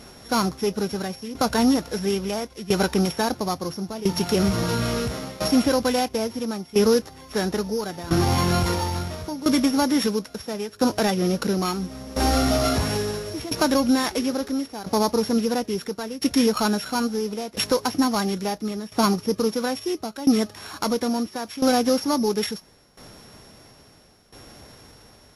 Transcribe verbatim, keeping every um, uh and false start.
Санкций против России пока нет, заявляет еврокомиссар по вопросам политики. В Симферополе опять ремонтируют центр города. Полгода без воды живут в советском районе Крыма. Сейчас подробно еврокомиссар по вопросам европейской политики Йоханнес Хан заявляет, что оснований для отмены санкций против России пока нет. Об этом он сообщил Радио Свобода шестого